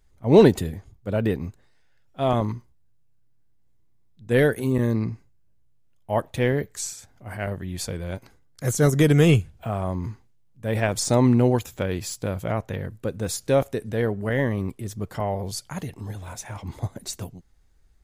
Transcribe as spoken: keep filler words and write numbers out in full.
I wanted to, but I didn't. Um, they're in Arc'teryx, or however you say that. That sounds good to me. Um, they have some North Face stuff out there, but the stuff that they're wearing is because I didn't realize how much the